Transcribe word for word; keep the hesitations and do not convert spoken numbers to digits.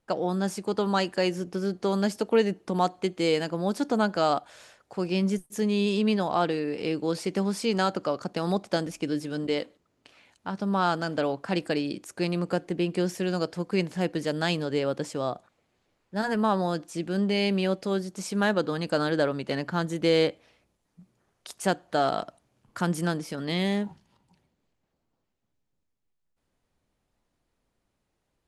が同じこと毎回ずっとずっと同じところで止まってて、なんかもうちょっとなんか、こう現実に意味のある英語を教えてほしいなとか勝手に思ってたんですけど、自分で。あとまあなんだろう、カリカリ机に向かって勉強するのが得意なタイプじゃないので、私は。なのでまあもう自分で身を投じてしまえばどうにかなるだろうみたいな感じで来ちゃった感じなんですよね。